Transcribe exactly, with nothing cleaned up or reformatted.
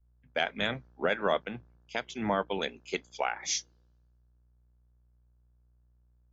Batman, Red Robin, Captain Marvel and Kid Flash.